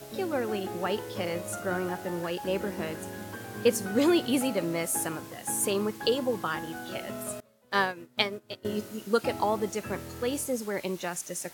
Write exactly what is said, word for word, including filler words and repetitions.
particularly white kids growing up in white neighborhoods, it's really easy to miss some of this. Same with able-bodied kids. Um, and you look at all the different places where injustice